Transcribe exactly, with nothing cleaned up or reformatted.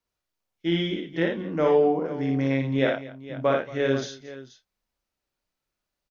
He didn't know the man yet, but his